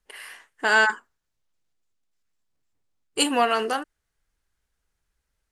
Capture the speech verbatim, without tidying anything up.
Ah, ih mau nonton